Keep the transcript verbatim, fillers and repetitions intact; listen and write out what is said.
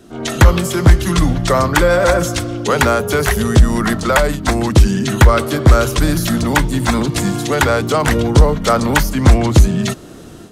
Let me say make you look harmless. When I text you, you reply emoji. You vacate my space, you no give notice. When I jam on rock, I no see Moses.